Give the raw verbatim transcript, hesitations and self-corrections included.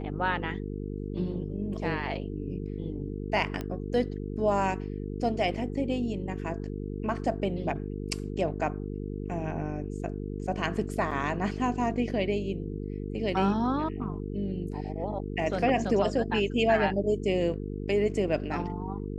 แอมว่านะอืมใช่แต่ด้วยตัวส่วนใหญ่ถ้าที่ได้ยินนะคะมักจะเป็นแบบเกี่ยวกับส, สถานศึกษานะถ้าถ้าที่เคยได้ยินที่เคยได้ยินอืมแต่ก็ยังถือว่าโชคดีที่ว่ายังไม่ได้เจอไม่ได้เจอแบบนั้น